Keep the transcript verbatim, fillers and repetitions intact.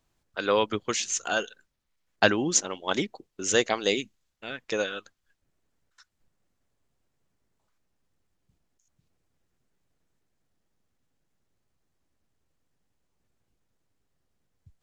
اللي هو بيخش يسأل: الو، السلام عليكم، ازيك، عامله ايه؟ ها كده.